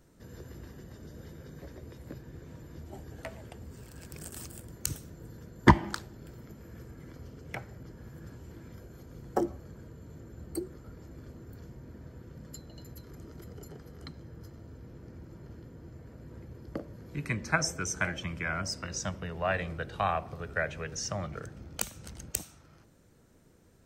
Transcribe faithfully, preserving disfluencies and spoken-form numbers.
You can test this hydrogen gas by simply lighting the top of the graduated cylinder.